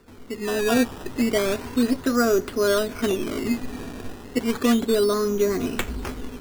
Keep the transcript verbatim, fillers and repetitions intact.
With my wife and I, we hit the road to our honeymoon. It is going to be a long journey.